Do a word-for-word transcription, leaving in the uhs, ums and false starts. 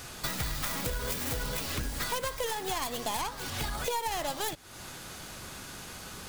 팔 번 클럽이 아닌가요? 티아라 여러분,